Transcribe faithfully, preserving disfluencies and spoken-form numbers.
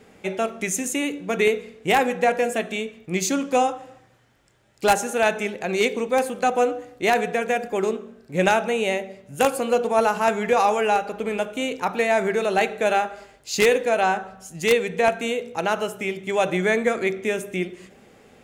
तर T C सीमध्ये ह्या विद्यार्थ्यांसाठी निशुल्क क्लासेस राहतील आणि एक रुपयासुद्धा पण या विद्यार्थ्यांकडून घेणार नाही आहे. जर समजा तुम्हाला हा व्हिडिओ आवडला तर तुम्ही नक्की आपल्या या व्हिडिओला लाईक करा, शेअर करा. जे विद्यार्थी अनाथ असतील किंवा दिव्यांग व्यक्ती असतील